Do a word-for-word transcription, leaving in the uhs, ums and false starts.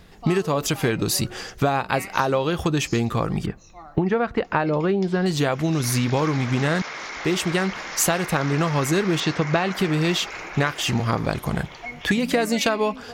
میره تئاتر فردوسی و از علاقه خودش به این کار میگه. اونجا وقتی علاقه این زن جوون و زیبا رو میبینن بهش میگن سر تمرین‌ها حاضر بشه تا بلکه بهش نقشی محول کنن. توی یکی از این شبا